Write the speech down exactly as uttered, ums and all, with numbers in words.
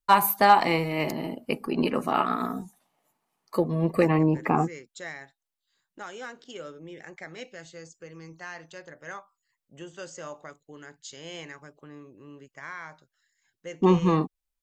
basta e, e quindi lo fa comunque in ogni Per caso. sé, certo. No, io anch'io, mi- anche a me piace sperimentare, eccetera, però giusto se ho qualcuno a cena, qualcuno in- invitato, Mhm. perché